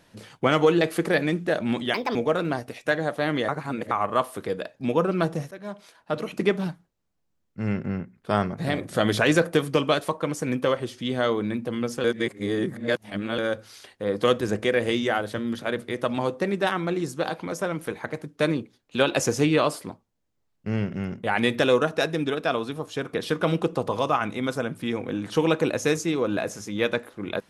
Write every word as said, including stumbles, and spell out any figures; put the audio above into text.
وانا بقول لك فكره ان انت م... يعني انت مجرد ما هتحتاجها، فاهم؟ يعني حاجه عندك على الرف كده، مجرد ما هتحتاجها هتروح تجيبها. امم فاهمك، فاهم؟ ايوه. فمش عايزك تفضل بقى تفكر مثلا ان انت وحش فيها، وان انت مثلا جت حمله آه، تقعد تذاكرها هي علشان مش عارف ايه. طب ما هو التاني ده عمال يسبقك مثلا في الحاجات التانية اللي هو الاساسيه اصلا. امم يعني انت لو رحت تقدم دلوقتي على وظيفه في شركه، الشركه ممكن تتغاضى عن ايه مثلا فيهم؟ شغلك الاساسي ولا اساسياتك في